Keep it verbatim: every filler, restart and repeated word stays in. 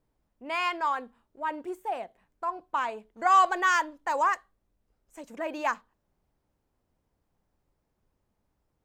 แน่นอนวันพิเศษต้องไปรอมานานแต่ว่าใส่ชุดอะไรดีอะ